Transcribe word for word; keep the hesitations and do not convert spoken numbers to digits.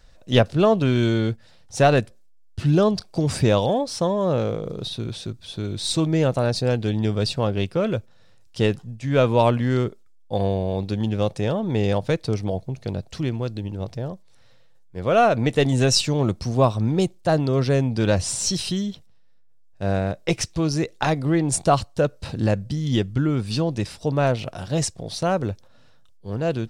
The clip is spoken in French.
Il y a plein de... Ça a l'air d'être plein de conférences, hein, euh, ce, ce, ce sommet international de l'innovation agricole qui a dû avoir lieu en deux mille vingt et un, mais en fait, je me rends compte qu'il y en a tous les mois de deux mille vingt et un. Mais voilà, méthanisation, le pouvoir méthanogène de la S I F I, euh, exposé à Green Startup, la bille bleue, viande et fromage responsable. On a de